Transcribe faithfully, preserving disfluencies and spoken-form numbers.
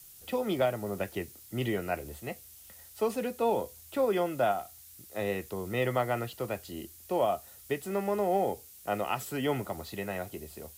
興味があるものだけ見るようになるんですね。そうすると今日読んだ、えーと、メールマガの人たちとは別のものをあの明日読むかもしれないわけですよ。